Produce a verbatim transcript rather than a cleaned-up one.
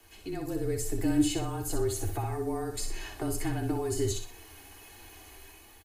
You know, whether it's the gunshots or it's the fireworks, those kind of noises.